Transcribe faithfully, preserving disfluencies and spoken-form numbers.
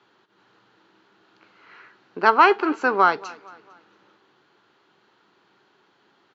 давай танцевать